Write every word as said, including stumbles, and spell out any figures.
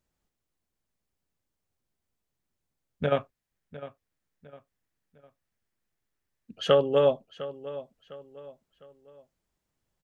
اه. اه. اه. اه. ما شاء الله، ما شاء الله، ما شاء الله، ما شاء الله.